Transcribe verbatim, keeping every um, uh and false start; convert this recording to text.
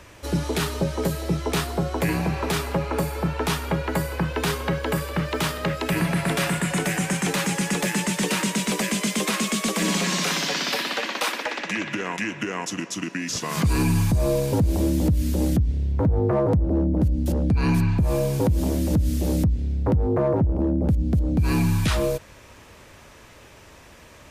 To the, to the baseline.